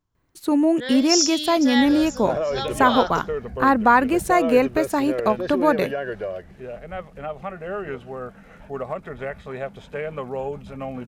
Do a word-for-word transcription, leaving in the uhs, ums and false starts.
ᱥᱩᱢᱩᱝ ᱤᱨᱟᱹᱞ ᱜᱮᱥᱟᱭ ᱧᱮᱧᱮᱞᱤᱭᱟᱹ ᱠᱚ ᱥᱟᱦᱚᱵᱼᱟ ᱟᱨ ᱵᱟᱨᱜᱮᱥᱟᱭ ᱜᱮᱞᱯᱮ ᱥᱟᱹᱦᱤᱛ ᱚᱠᱴᱳᱵᱚᱨ ᱨᱮ